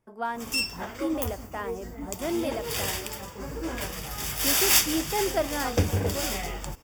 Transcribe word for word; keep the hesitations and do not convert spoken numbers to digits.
भगवान की भक्ति में लगता है, भजन में लगता है, क्योंकि कीर्तन करना